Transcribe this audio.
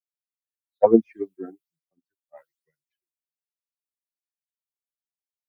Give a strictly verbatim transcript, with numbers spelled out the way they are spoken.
Seven children and twenty-five grandchildren.